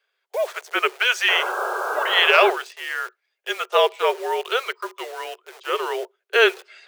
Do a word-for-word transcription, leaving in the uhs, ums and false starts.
Whew, it's been a busy forty-eight hours here in the Top Shot world and the crypto world in general. And